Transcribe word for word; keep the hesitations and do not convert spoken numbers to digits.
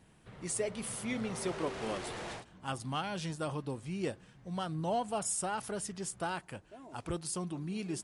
e segue firme em seu propósito. Às margens da rodovia, uma nova safra se destaca. A produção do milho